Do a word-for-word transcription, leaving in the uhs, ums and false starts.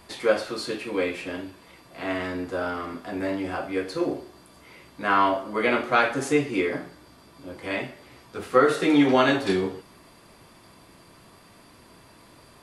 stressful situation, and um, and then you have your tool. Now we're going to practice it here. Okay, the first thing you want to do